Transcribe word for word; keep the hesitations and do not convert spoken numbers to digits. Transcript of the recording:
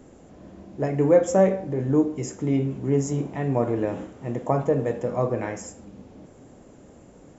like the website the look is clean breezy and modular and the content better organised